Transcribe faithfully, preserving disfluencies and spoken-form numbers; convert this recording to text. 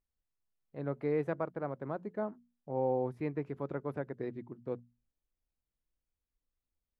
en lo que es esa parte de la matemática o sientes que fue otra cosa que te dificultó?